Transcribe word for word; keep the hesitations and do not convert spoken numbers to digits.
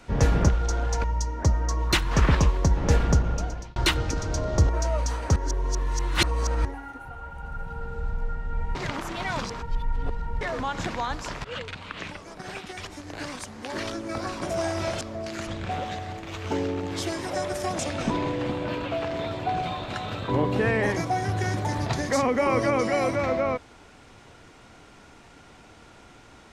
Monster blondes. Okay. Go, go, go, go, go, go.